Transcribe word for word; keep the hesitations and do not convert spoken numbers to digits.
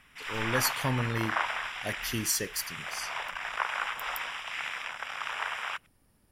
or less commonly a key sextant.